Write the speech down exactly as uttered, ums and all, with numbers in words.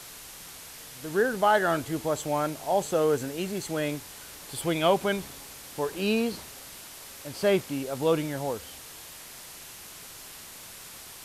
The rear divider on two plus one also is an easy swing to swing open for ease and safety of loading your horse.